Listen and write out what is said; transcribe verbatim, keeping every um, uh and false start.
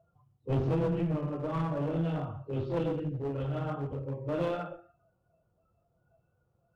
وسلم رمضان لنا وسلمه لنا متقبلا